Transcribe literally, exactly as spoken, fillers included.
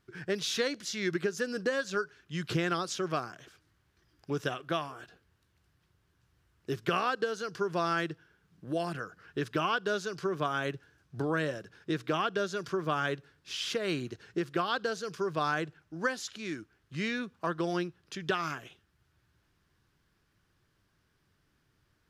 and shapes you, because in the desert, you cannot survive without God. If God doesn't provide water, if God doesn't provide bread, if God doesn't provide shade, if God doesn't provide rescue, you are going to die.